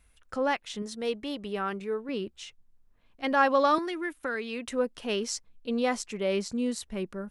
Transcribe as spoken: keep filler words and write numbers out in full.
Collections may be beyond your reach, and I will only refer you to a case in yesterday's newspaper.